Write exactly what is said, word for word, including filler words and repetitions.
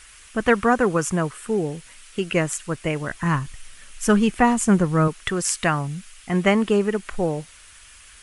But their brother was no fool. He guessed what they were at. So he fastened the rope to a stone and then gave it a pull.